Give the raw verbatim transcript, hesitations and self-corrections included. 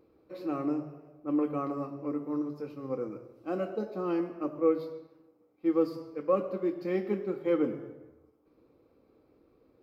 ആണ് നമ്മൾ കാണുന്ന ഒരു കോൺവെർസേഷൻ എന്ന് പറയുന്നത്. And at the time approach he was about to be taken to heaven.